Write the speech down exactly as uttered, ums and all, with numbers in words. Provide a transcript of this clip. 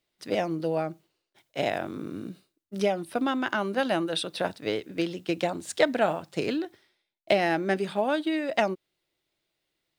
vi ändå eh, jämför man med andra länder så tror jag att vi, vi ligger ganska bra till. Eh, men vi har ju en